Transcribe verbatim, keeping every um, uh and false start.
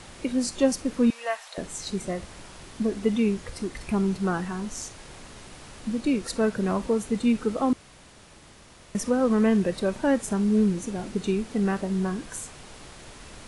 "It was just before you left us," she said, "that the Duke took to coming to my house." The Duke spoken of was the Duke of Om. I well remembered to have heard some rumours about the Duke and Madame Max.